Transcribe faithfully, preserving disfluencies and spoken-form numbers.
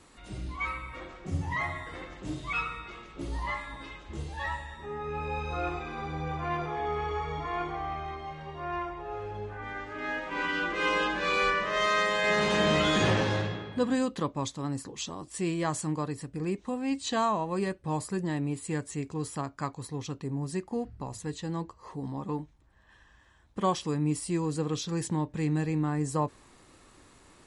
Dobro jutro, poštovani slušaoci. Ja sam Gorica Pilipović, a ovo je posljednja emisija ciklusa Kako slušati muziku, posvećenog humoru. Prošlu emisiju završili smo primerima iz op...